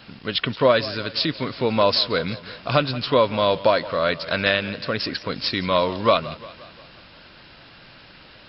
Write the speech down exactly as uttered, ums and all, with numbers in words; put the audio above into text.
which comprises of a two point four mile swim, one hundred twelve mile bike ride, and then twenty-six point two mile run.